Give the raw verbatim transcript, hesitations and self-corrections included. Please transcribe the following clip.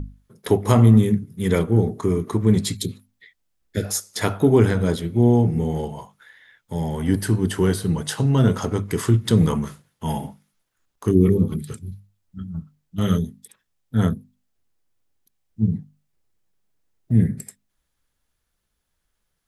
도파민이라고 그, 그분이 직접 작- 작곡을 해가지고 뭐, 어, 유튜브 조회수 뭐 천만을 가볍게 훌쩍 넘은, 어, 그런 분들. 음, 음, 음, 음, 음.